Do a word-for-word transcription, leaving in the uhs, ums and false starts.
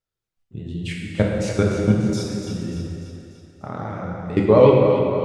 E a gente fica nessa sensação de, ah, é igual